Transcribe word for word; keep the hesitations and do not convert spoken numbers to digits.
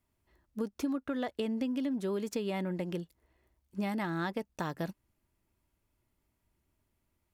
ബുദ്ധിമുട്ടുള്ള എന്തെങ്കിലും ജോലി ചെയ്യാനുണ്ടെങ്കിൽ ഞാൻ ആകെ തകർ